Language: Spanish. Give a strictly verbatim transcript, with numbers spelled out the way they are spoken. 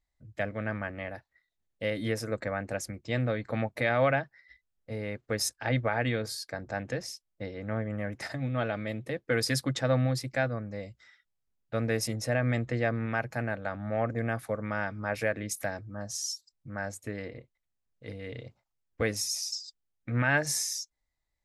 de alguna manera. Eh, y eso es lo que van transmitiendo. Y como que ahora, eh, pues hay varios cantantes, eh, no me viene ahorita uno a la mente, pero sí he escuchado música donde, donde sinceramente ya marcan al amor de una forma más realista, más, más de, eh, pues, más